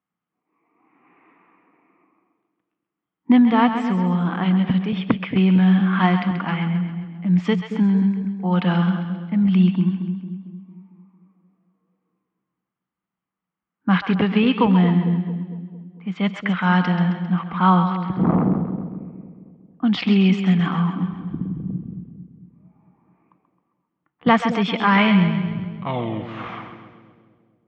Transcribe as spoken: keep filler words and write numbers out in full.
Nimm dazu eine für dich bequeme Haltung ein, im Sitzen oder im Liegen. Mach die Bewegungen, die es jetzt gerade noch braucht, und schließ deine Augen. Lasse dich ein auf